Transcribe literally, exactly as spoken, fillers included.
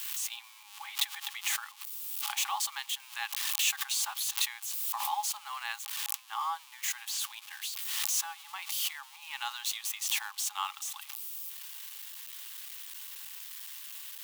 seem way too good to be true. I should also mention that sugar substitutes are also known as non-nutritive sweeteners, so you might hear me and others use these terms synonymously.